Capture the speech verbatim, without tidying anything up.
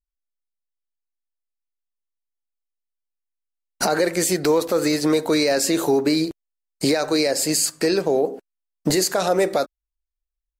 अगर किसी दोस्त अजीज में कोई ऐसी खूबी या कोई ऐसी स्किल हो जिसका हमें पता